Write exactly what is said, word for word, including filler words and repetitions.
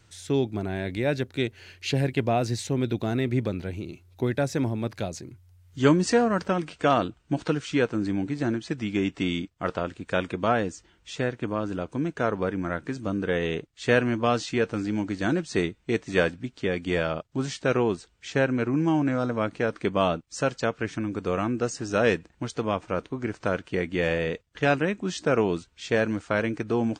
सोग मनाया गया, जबकि शहर के बाज़ हिस्सों में दुकानें भी बंद रहीं। कोयटा से मोहम्मद काजिम। यौम-ए और हड़ताल की काल मुख्तलिफ शिया तंजीमों की जानिब से दी गई थी। हड़ताल की काल के बायस शहर के बाज़ इलाकों में कारोबारी मराकज बंद रहे। शहर में बाज़ शिया तंजीमों की जानिब से एहतजाज भी किया गया। गुज़िश्ता रोज शहर में रूनमा होने वाले वाक़यात के बाद सर्च ऑपरेशनों के दौरान दस से ज़ायद मुश्तबा अफराद को गिरफ्तार किया गया है। ख्याल रहे गुज़िश्ता रोज शहर में फायरिंग के दो